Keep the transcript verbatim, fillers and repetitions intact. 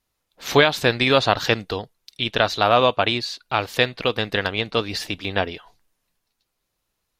Fue ascendido a sargento y trasladado a París al Centro de Entrenamiento Disciplinario.